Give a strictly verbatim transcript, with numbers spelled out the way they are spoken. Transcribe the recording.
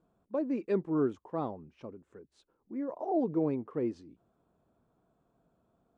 "By the Emperor's crown," shouted Fritz, "we are all going crazy."